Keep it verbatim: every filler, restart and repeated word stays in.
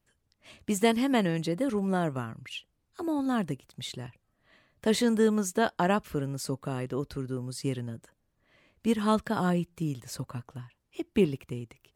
Bizden hemen önce de Rumlar varmış. Ama onlar da gitmişler. Taşındığımızda Arap Fırını sokağıydı oturduğumuz yerin adı. Bir halka ait değildi sokaklar. Hep birlikteydik.